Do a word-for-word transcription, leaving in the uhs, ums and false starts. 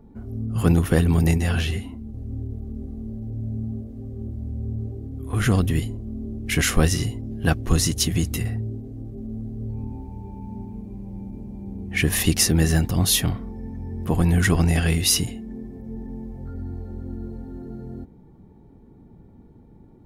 renouvelle mon énergie. Aujourd'hui, je choisis la positivité. Je fixe mes intentions pour une journée réussie.